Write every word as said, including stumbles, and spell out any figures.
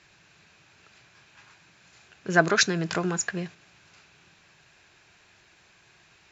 заброшенное метро в москве